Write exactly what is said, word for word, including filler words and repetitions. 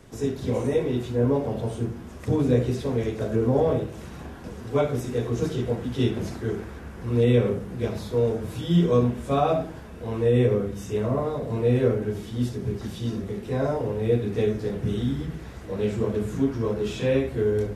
C'est qui on est, mais finalement, quand on se pose la question véritablement, et on voit que c'est quelque chose qui est compliqué, parce qu'on est euh, garçon ou fille, homme ou femme, on est euh, lycéen, on est euh, le fils, le petit-fils de quelqu'un, on est de tel ou tel pays, on est joueur de foot, joueur d'échecs, euh,